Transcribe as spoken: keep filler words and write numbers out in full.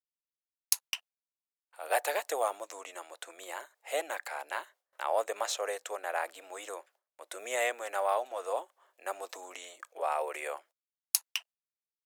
Gatagatĩ wa mũthuri na mũtumia hena kana na othe macoretwo na rangi mũirũ. Mũtumia e mwena wa ũmotho na mũthuri wa ũrĩo.